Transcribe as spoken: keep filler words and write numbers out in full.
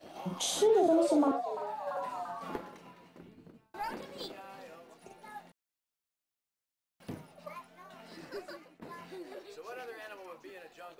吃的东西吗？